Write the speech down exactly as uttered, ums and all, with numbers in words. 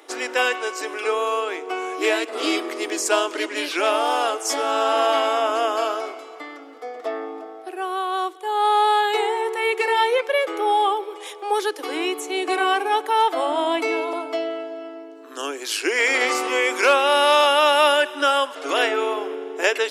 Летать над землей и одним к небесам приближаться. Правда, это игра, и притом может выйти игра роковая. Но и жизнью играть нам вдвоем — это